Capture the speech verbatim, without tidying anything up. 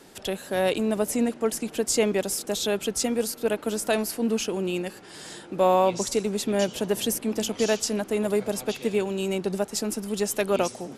Innowacyjnych polskich przedsiębiorstw, też przedsiębiorstw, które korzystają z funduszy unijnych, bo, bo chcielibyśmy przede wszystkim też opierać się na tej nowej perspektywie unijnej do dwa tysiące dwudziestego roku.